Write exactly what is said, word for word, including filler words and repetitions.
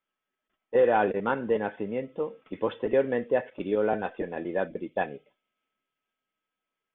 Era alemán de nacimiento y posteriormente adquirió la nacionalidad británica.